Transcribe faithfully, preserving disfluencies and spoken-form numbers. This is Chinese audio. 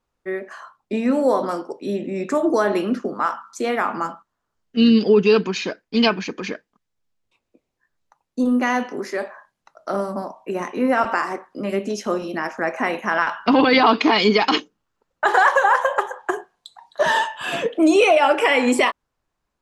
与我们国与与中国领土吗？接壤吗？嗯，我觉得不是，应该不是，不是。应该不是。呃呀，又要把那个地球仪拿出来看一看啦。我要看一下。你也要看一下。